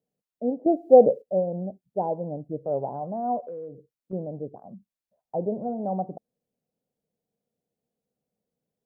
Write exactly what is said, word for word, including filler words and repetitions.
interested in diving into for a while now is human design. I didn't really know much about